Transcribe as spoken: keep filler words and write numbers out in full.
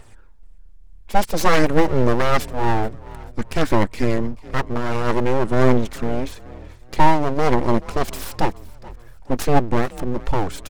Just as I had written the last word, a kefir came up my avenue of orange trees, carrying a letter on a cleft stick, which he had brought from the post.